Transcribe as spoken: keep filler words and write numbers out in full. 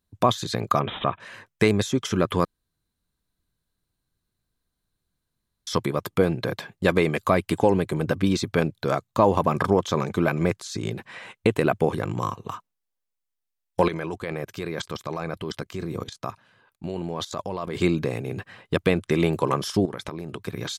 Passisen kanssa teimme syksyllä tuhat sopivat pöntöt ja veimme kaikki kolmekymmentäviisi pönttöä Kauhavan Ruotsalan kylän metsiin Etelä-Pohjanmaalla. Olimme lukeneet kirjastosta lainatuista kirjoista, muun muassa Olavi Hildénin ja Pentti Linkolan suuresta lintukirjasta.